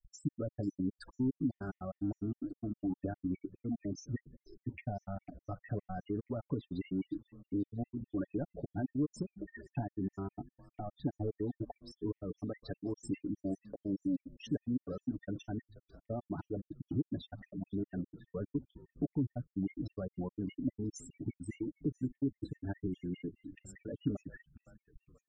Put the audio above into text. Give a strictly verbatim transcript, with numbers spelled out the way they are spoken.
batatu n'abantu b'umuryango bakaba rero bakoresheje uburyo ku mpande zose hanyuma abashaka rero gukosora bambaye bose mu gushyiramo abakoresha cyane b'amahanga mu gihugu nashaka kumenya ikibazo uko hakiye ikibazo mu minsi izi izi nta hejuru